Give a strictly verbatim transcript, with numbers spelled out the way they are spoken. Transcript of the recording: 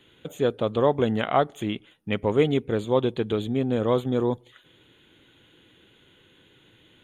Реєстрація та дроблення акцій не повинні призводити до зміни розміру